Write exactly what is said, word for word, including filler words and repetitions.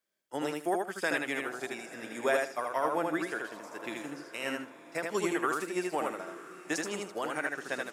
Only four percent of universities in the U S are R one research institutions, and Temple University is one of them. This means one hundred percent of